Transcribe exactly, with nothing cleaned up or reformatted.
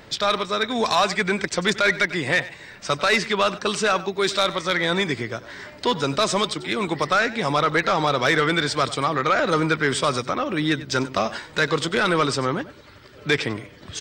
Star प्रचारक वो आज के दिन तक छब्बीस तारीख तक ही हैं, सत्ताईस के बाद कल से आपको कोई स्टार प्रचारक यहाँ नहीं दिखेगा। तो जनता समझ चुकी है, उनको पता है कि हमारा बेटा हमारा भाई रविंद्र इस बार चुनाव लड़ रहा है, रविंद्र पे विश्वास जताना, और ये जनता तय कर चुकी है, आने वाले समय में देखेंगे।